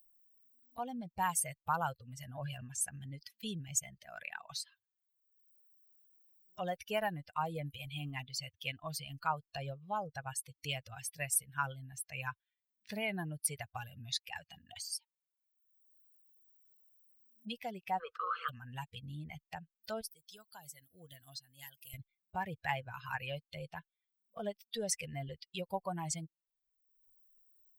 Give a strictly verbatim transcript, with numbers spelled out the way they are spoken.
Olemme päässeet palautumisen ohjelmassamme nyt viimeiseen teoriaosaan. Olet kerännyt aiempien hengähdyshetkien osien kautta jo valtavasti tietoa stressin hallinnasta ja treenannut sitä paljon myös käytännössä. Mikäli kävit ohjelman läpi niin, että toistit jokaisen uuden osan jälkeen pari päivää harjoitteita, olet työskennellyt jo kokonaisen